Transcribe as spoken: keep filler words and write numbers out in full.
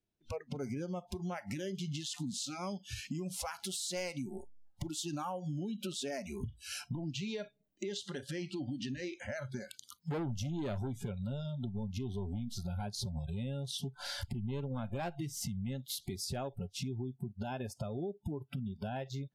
para o programa por uma grande discussão e um fato sério, por sinal muito sério. Bom dia, ex-prefeito Rudinei Herter. Bom dia, Rui Fernando, bom dia aos ouvintes da Rádio São Lourenço. Primeiro, um agradecimento especial para ti, Rui, por dar esta oportunidade